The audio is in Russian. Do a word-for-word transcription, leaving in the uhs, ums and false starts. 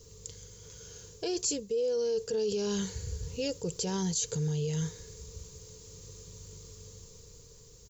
Эти белые края, якутяночка моя.